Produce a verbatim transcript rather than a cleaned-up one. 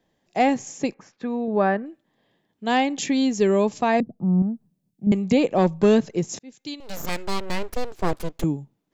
S six two one nine three zero five R and date of birth is fifteen December nineteen forty two.